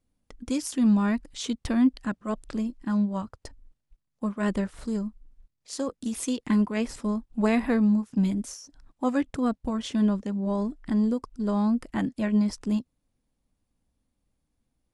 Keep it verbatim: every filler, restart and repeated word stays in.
At this remark she turned abruptly and walked, or rather flew, so easy and graceful were her movements, over to a portion of the wall and looked long and earnestly